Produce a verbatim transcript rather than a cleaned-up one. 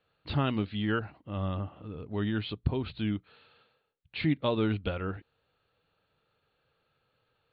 time of year uh, where you're supposed to treat others better.